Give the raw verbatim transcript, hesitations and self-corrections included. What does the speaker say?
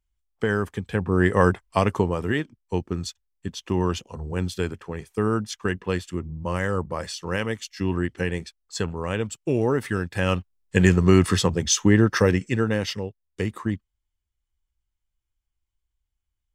Fair of Contemporary Art Arco Madrid opens its doors on Wednesday, the twenty-third. It's a great place to admire or buy ceramics, jewelry, paintings, similar items. Or if you're in town and in the mood for something sweeter, try the International Bakery